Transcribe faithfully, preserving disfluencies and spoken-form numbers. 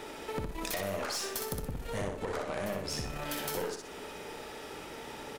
abs and work out my abs.